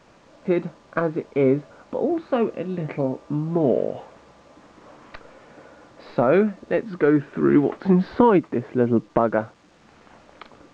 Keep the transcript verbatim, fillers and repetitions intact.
as it is, but also a little more. So let's go through what's inside this little bugger.